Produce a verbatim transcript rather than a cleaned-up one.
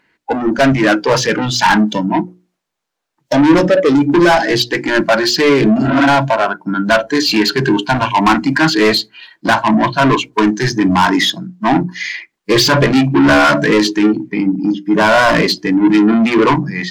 como un candidato a ser un santo, ¿no? También otra película este, que me parece muy buena para recomendarte, si es que te gustan las románticas, es la famosa Los Puentes de Madison, ¿no? Esa película este, inspirada este, en un libro, este,